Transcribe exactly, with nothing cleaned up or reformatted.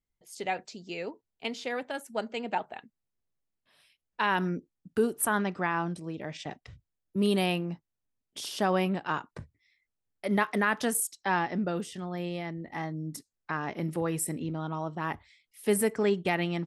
stood out to you and share with us one thing about them. Um, boots on the ground leadership, meaning showing up, not, not just uh, emotionally and, and uh, in voice and email and all of that, physically getting in